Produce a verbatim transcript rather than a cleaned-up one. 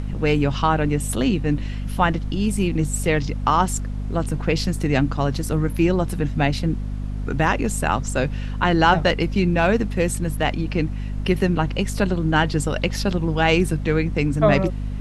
wear your heart on your sleeve and find it easy necessarily to ask lots of questions to the oncologist or reveal lots of information about yourself. So I love yeah. that if you know the person is that, you can give them like extra little nudges or extra little ways of doing things, and oh. maybe